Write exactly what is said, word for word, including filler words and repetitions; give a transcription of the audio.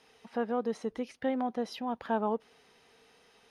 en faveur de cette expérimentation après avoir obtenu